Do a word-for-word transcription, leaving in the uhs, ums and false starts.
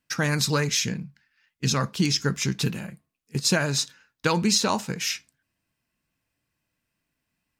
translation is our key scripture today. It says, don't be selfish.